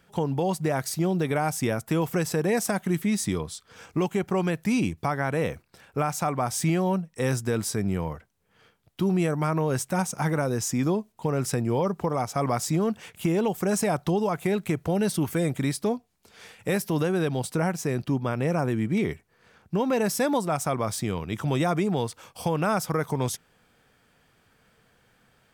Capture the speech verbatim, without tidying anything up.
Con voz de acción de gracias te ofreceré sacrificios. Lo que prometí, pagaré. La salvación es del Señor. Tú, mi hermano, ¿estás agradecido con el Señor por la salvación que Él ofrece a todo aquel que pone su fe en Cristo? Esto debe demostrarse en tu manera de vivir. No merecemos la salvación, y como ya vimos, Jonás reconoció